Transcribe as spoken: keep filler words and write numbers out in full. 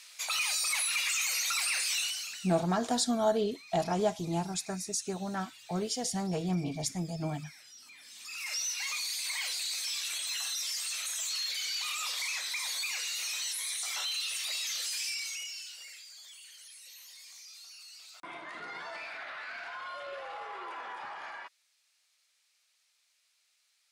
Normaltasun hori, erraiak inarrosten zizkiguna, horixe zen gehien miresten genuena.